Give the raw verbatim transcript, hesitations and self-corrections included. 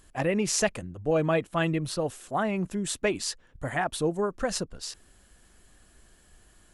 At any second, the boy might find himself flying through space, perhaps over a precipice.